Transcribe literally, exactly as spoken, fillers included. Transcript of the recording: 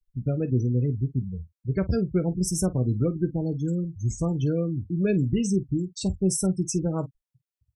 qui permettent de générer beaucoup de bombes. Donc après, vous pouvez remplacer ça par des blocs de palladium, du findium, ou même des épées, surface cinq, et cetera